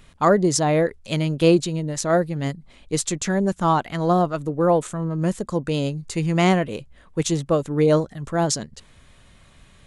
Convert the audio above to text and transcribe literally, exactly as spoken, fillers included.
Our desire in engaging in this argument is to turn the thought and love of the world from a mythical being to humanity, which is both real and present.